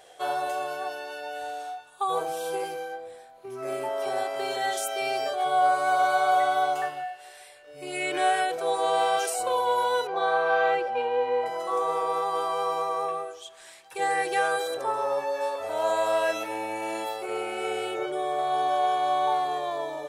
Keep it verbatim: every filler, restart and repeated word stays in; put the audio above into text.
Όχι, μη και πιεστικά, είναι τόσο μαγικός και γι' αυτό αληθινός.